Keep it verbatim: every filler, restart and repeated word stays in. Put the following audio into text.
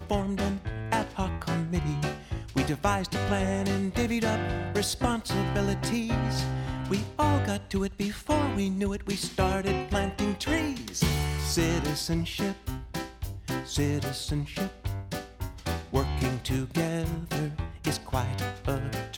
formed an ad hoc committee. We devised a plan and divvied up responsibilities. We all got to it before we knew it. We started planting trees. Citizenship, citizenship, working together is quite a